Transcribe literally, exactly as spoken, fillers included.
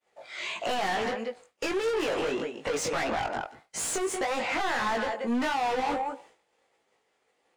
And immediately they sprang up, since they had no